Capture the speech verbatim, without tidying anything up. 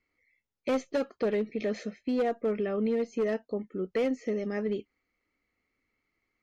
Es doctor en Filosofía por la Universidad Complutense de Madrid.